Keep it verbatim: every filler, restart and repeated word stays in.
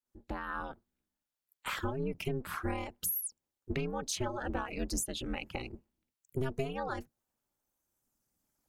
about how you can perhaps be more chill about your decision making. Now, being a life